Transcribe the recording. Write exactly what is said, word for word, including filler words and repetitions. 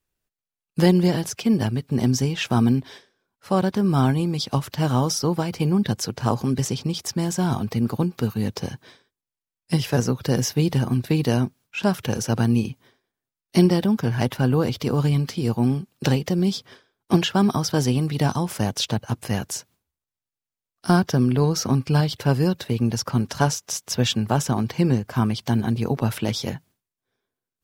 Wenn wir als Kinder mitten im See schwammen, forderte Marnie mich oft heraus, so weit hinunterzutauchen, bis ich nichts mehr sah und den Grund berührte. Ich versuchte es wieder und wieder, schaffte es aber nie. In der Dunkelheit verlor ich die Orientierung, drehte mich und schwamm aus Versehen wieder aufwärts statt abwärts. Atemlos und leicht verwirrt wegen des Kontrasts zwischen Wasser und Himmel kam ich dann an die Oberfläche.